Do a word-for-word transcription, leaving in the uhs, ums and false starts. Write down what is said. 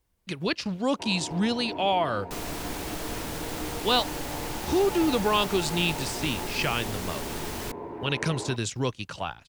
Which rookies really are? Well, who do the Broncos need to see shine the most when it comes to this rookie class?